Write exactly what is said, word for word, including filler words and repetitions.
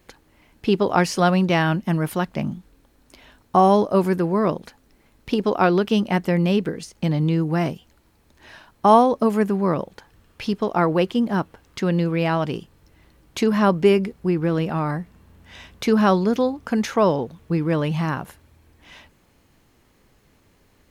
People are slowing down and reflecting. All over the world, people are looking at their neighbors in a new way. All over the world, people are waking up to a new reality, to how big we really are, to how little control we really have.